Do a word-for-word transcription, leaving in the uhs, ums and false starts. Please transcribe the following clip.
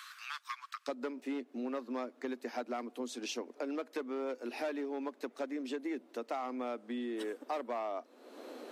قدم في منظمة كالاتحاد العام التونسي للشغل. المكتب الحالي هو مكتب قديم جديد تطعم بأربع